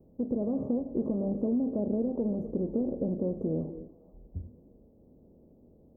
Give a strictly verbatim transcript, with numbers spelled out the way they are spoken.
su trabajo y comenzó una carrera como escritor en Tokio.